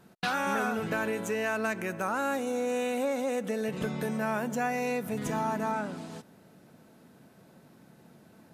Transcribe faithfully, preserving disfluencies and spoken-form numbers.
मैनू डर जिहा लगदा ए दिल टुट ना जाए बेचारा।